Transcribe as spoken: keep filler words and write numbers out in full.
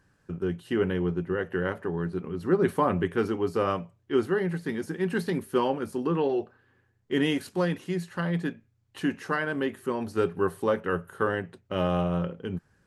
the Q and A with the director afterwards, and it was really fun because it was um it was very interesting. It's an interesting film. It's a little, and he explained he's trying to to try to make films that reflect our current uh